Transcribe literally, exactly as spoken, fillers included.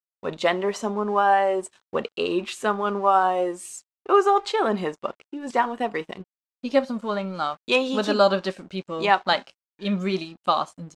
what gender someone was, what age someone was. It was all chill in his book. He was down with everything. He kept on falling in love yeah, he, with he, a lot of different people. Yeah, like in really fast intervals.